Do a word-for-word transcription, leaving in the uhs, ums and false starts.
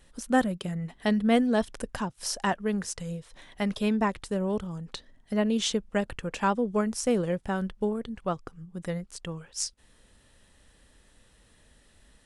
was that again, and men left the cuffs at Ringstave, and came back to their old haunt, and any shipwrecked or travel-worn sailor found board and welcome within its doors.